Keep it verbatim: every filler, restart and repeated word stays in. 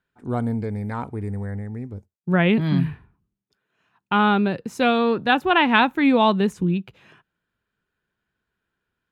run into any knotweed anywhere near me, but right. Mm. Um, so that's what I have for you all this week.